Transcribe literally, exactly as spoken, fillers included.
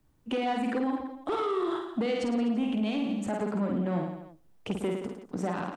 Quedé así como, ¡ah! De hecho me indigné, o sea, fue como, no, ¿qué es esto? O sea,